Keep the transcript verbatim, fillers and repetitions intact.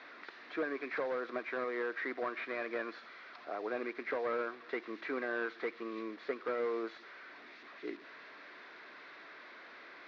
two enemy controllers, I mentioned earlier, Treeborn Shenanigans. Uh, with enemy controller, taking tuners, taking synchros. It,